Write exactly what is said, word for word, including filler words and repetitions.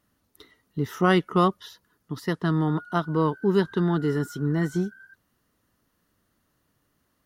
Les Freikorps, dont certains membres arborent ouvertement des insignes nazis.